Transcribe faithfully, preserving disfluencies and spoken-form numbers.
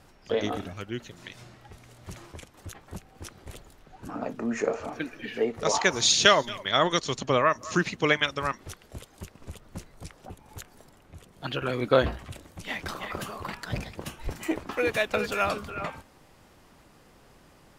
I gave you the Hadouken me. Man, I bouger, fam. That scared the shit out of me, man. I got to the top of the ramp. Three people aiming at the ramp. Angelo, we're going. Yeah, go, go, go, go, go, go. The guy turns around.